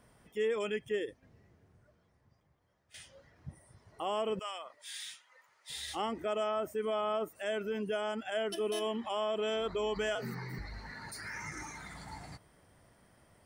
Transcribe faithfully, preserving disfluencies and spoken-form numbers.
iki on iki. Ağrı'da. Ankara, Sivas, Erzincan, Erzurum, Ağrı, Doğu Beyazıt.